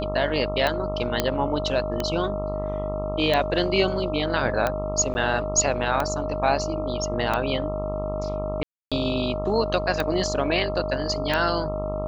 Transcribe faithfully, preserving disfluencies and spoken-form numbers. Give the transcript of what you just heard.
guitarra y de piano que me ha llamado mucho la atención y he aprendido muy bien, la verdad. Se me da, se me da bastante fácil y se me da bien. ¿Y tú tocas algún instrumento? ¿Te han enseñado?